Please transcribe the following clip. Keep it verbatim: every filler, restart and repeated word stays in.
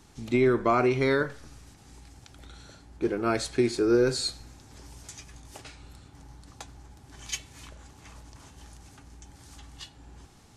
deer body hair. Get a nice piece of this.